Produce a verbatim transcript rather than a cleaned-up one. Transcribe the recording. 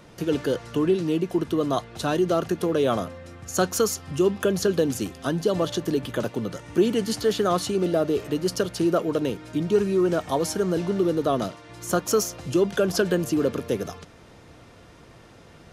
വിദ്യാർത്ഥികൾക്ക് തൊഴിൽ നേടിക്കൊടുത്തുവെന്ന ചാരിതാർത്ഥ്യത്തോടെയാണ് success job consultancy അഞ്ചാം വർഷത്തിലേക്ക് കടക്കുന്നത്. പ്രീ രജിസ്ട്രേഷൻ ആശയമില്ലാതെ രജിസ്റ്റർ ചെയ്ത ഉടനെ ഇന്റർവ്യൂവിന് അവസരം നൽകുന്നുവെന്നതാണ് സക്സസ് ജോബ് കൺസൾട്ടൻസിയുടെ പ്രത്യേകത.